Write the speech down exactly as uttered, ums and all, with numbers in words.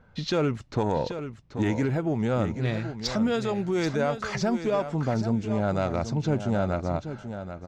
시절부터, 시절부터 얘기를 해보면, 얘기를 네. 해보면 참여정부에 네. 대한 참여정부에 가장 뼈아픈 반성 중에 하나가 성찰 중에 하나가, 성찰 중에 하나가